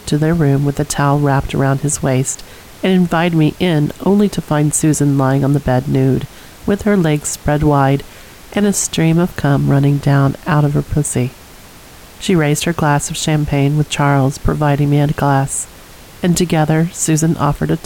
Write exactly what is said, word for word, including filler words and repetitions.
to their room with a towel wrapped around his waist and invited me in, only to find Susan lying on the bed nude, with her legs spread wide and a stream of cum running down out of her pussy. She raised her glass of champagne with Charles providing me a glass, and together Susan offered a